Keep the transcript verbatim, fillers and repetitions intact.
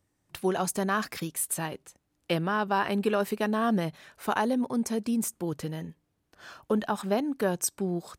Wohl aus der Nachkriegszeit. Emma war ein geläufiger Name, vor allem unter Dienstbotinnen. Und auch wenn Görts Buch